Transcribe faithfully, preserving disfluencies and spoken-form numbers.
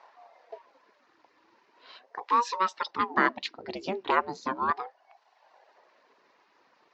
Купил себе стартап-бабочку, кредит прямо с завода.